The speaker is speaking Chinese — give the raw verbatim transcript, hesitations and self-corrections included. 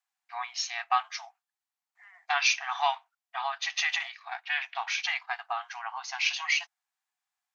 给我一些帮助。嗯，但是然后然后这这这一块，这是老师这一块的帮助，然后像师兄师